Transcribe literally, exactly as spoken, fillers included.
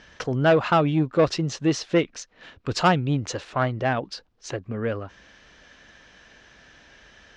I'll know how you got into this fix, but I mean to find out," said Marilla.